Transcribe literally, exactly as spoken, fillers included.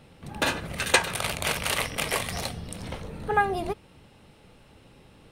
இப்போ நாங்கள் இது